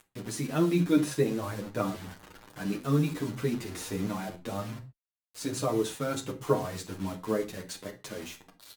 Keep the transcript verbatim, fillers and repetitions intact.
It was the only good thing I had done, and the only completed thing I had done since I was first apprised of my great expectation.